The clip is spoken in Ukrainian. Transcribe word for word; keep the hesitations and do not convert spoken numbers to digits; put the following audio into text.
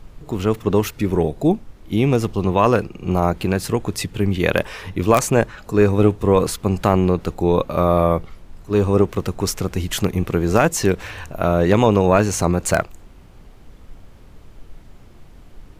Вже впродовж півроку. І ми запланували на кінець року ці прем'єри. І, власне, коли я говорив про спонтанну таку, е, коли я говорив про таку стратегічну імпровізацію, е, я мав на увазі саме це.